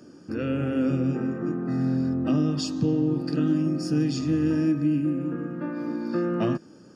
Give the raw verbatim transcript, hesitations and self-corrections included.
Aż po krańce ziemi.